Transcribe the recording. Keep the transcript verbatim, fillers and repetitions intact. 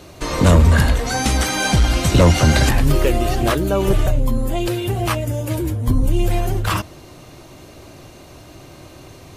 நான் உன்னை லவ் பண்றேன். Unconditional love.